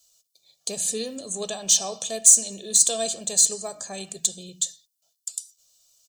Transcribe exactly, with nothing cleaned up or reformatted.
Der Film wurde an Schauplätzen in Österreich und der Slowakei gedreht.